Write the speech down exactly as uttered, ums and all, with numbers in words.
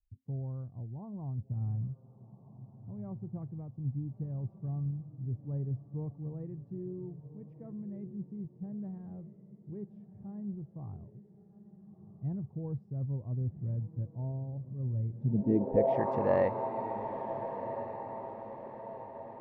for a long, long time. And we also talked about some details from this latest book related to which government agencies tend to have which kinds of files. And of course, several other threads that all relate to the big picture today.